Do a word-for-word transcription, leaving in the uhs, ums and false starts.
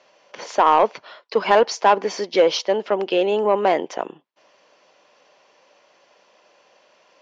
south to help stop the suggestion from gaining momentum.